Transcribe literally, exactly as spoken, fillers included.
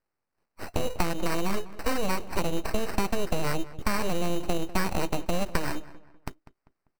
two seven two seven zero, Parliament dot S S